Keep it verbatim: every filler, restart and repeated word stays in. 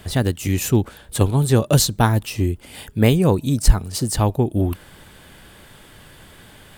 现在的局数总共只有二十八局，没有一场是超过五。